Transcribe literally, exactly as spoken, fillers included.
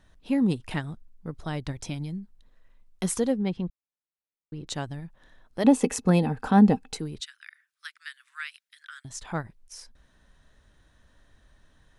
"Hear me, Count," replied D'Artagnan. "Instead of making to each other, let us explain our conduct to each other, like men of right and honest hearts."